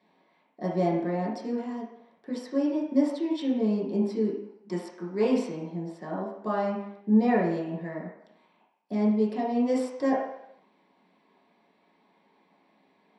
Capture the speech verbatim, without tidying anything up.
A Van Brandt who had persuaded Mister Germain into disgracing himself by marrying her and becoming the step